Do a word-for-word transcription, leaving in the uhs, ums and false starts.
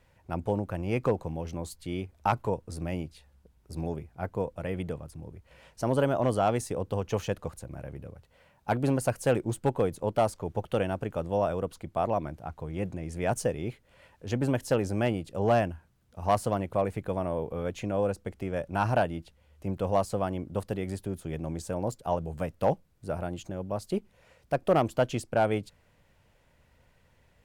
nám ponúka niekoľko možností, ako zmeniť zmluvy, ako revidovať zmluvy. Samozrejme, ono závisí od toho, čo všetko chceme revidovať. Ak by sme sa chceli uspokojiť s otázkou, po ktorej napríklad volá Európsky parlament ako jednej z viacerých, že by sme chceli zmeniť len hlasovanie kvalifikovanou väčšinou, respektíve nahradiť týmto hlasovaním dovtedy existujúcu jednomyseľnosť alebo veto v zahraničnej oblasti, tak to nám stačí spraviť